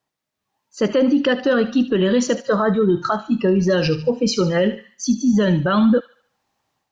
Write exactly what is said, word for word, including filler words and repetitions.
Cet indicateur équipe les récepteurs radio de trafic à usage professionnel Citizen Band.